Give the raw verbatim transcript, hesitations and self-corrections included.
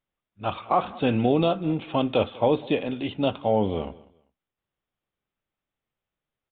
Nach achtzehn Monaten fand das Haustier endlich nach Hause.